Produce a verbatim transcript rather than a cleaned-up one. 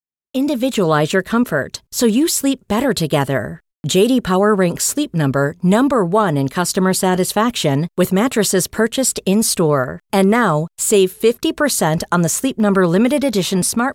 Individualize your comfort so you sleep better together. J D Power ranks Sleep Number number one in customer satisfaction with mattresses purchased in-store. And now, save fifty percent on the Sleep Number Limited Edition Smart